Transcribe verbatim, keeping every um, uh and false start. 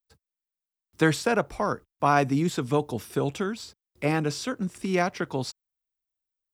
They're set apart by the use of vocal filters and a certain theatrical